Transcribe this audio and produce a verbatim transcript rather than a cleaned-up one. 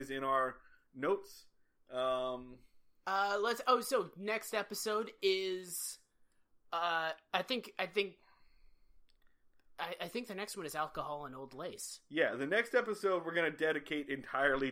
in our notes. Um, uh, let's. Oh, so next episode is. Uh, I think. I think. I, I think the next one is Alcohol and Old Lace. Yeah, the next episode we're gonna dedicate entirely